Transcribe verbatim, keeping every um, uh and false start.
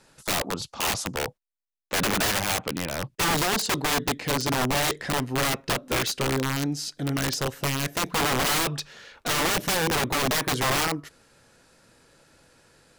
thought was possible that it would ever happen, you know. It was also great because in a way it kind of wrapped up their storylines in a nice little thing. I think we were robbed, uh, one thing, you know, going back was we were robbed